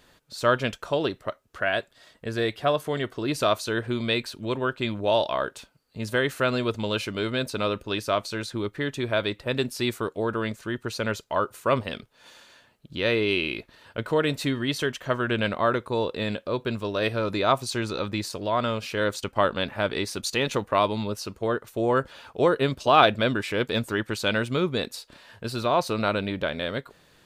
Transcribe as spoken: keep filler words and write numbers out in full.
Sergeant Coley Pratt is a California police officer who makes woodworking wall art. He's very friendly with militia movements and other police officers who appear to have a tendency for ordering three percenters art from him. Yay. According to research covered in an article in Open Vallejo, the officers of the Solano Sheriff's Department have a substantial problem with support for or implied membership in three percenters movements. This is also not a new dynamic.